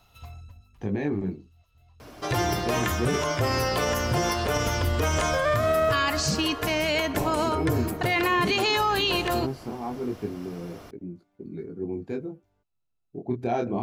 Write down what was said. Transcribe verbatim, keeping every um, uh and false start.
تماما. فاهم ازاي؟ عرشيته ধরে নারী ওই انا الصراحه عملت ال- ال- ال- الريمونتادا، وكنت قاعد مع